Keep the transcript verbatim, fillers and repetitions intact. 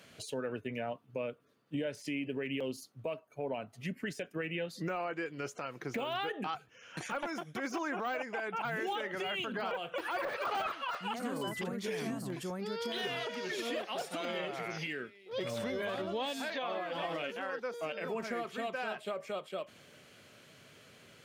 sort everything out. But you guys see the radios. Buck, hold on. Did you preset the radios? No, I didn't this time because I, I, I was busily writing that entire thing and I forgot. User joined your channel. User joined your channel. Yeah, I don't give a shit. I'll still manage uh, from here. Extreme oh, one job. All right, all right. All right. Everyone, shut up, shut up, shut up, shut up, shut up.